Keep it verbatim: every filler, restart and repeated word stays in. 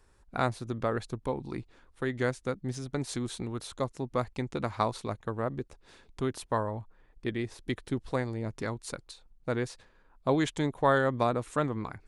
answered the barrister boldly, for he guessed that Missus Bensusan would scuttle back into the house like a rabbit to its burrow did he speak too plainly at the outset. That is, I wish to inquire about a friend of mine.